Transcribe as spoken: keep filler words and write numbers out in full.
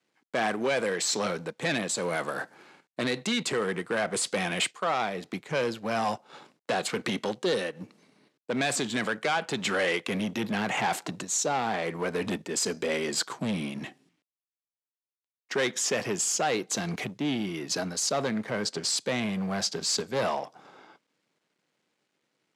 Bad weather slowed the pinnace, however, and it detoured to grab a Spanish prize because, well, that's what people did. The message never got to Drake, and he did not have to decide whether to disobey his queen. Drake set his sights on Cadiz, on the southern coast of Spain west of Seville.